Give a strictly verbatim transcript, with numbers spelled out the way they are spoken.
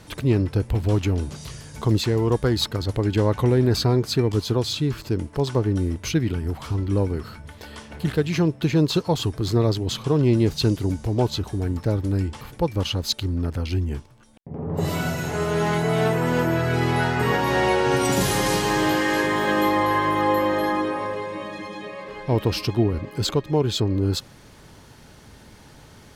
tknięte powodzią. Komisja Europejska zapowiedziała kolejne sankcje wobec Rosji, w tym pozbawienie jej przywilejów handlowych. Kilkadziesiąt tysięcy osób znalazło schronienie w Centrum Pomocy Humanitarnej w podwarszawskim Nadarzynie. Oto szczegóły. Scott Morrison